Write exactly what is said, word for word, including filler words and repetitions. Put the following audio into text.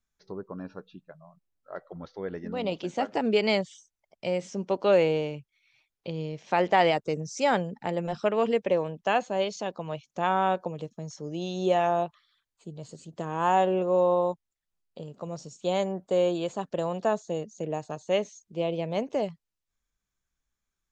estuve con esa chica, ¿no? A como estuve leyendo en Bueno, y los quizás mensajes. también es, es un poco de eh, falta de atención. A lo mejor vos le preguntás a ella cómo está, cómo le fue en su día, si necesita algo, eh, cómo se siente, y esas preguntas se, se las haces diariamente.